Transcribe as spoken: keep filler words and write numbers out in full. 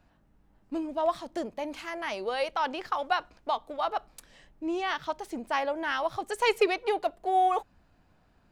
มึงรู้ป่ะว่าเขาตื่นเต้นแค่ไหนเว้ยตอนที่เขาแบบบอกกูว่าแบบเนี่ยเขาตัดสินใจแล้วนะว่าเขาจะใช้ชีวิตอยู่กับกู